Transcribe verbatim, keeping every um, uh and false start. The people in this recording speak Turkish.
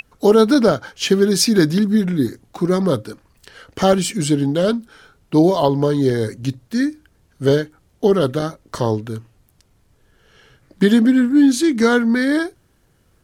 Orada da çevresiyle dil birliği kuramadı. Paris üzerinden Doğu Almanya'ya gitti ve orada kaldı. Birbirimizi görmeye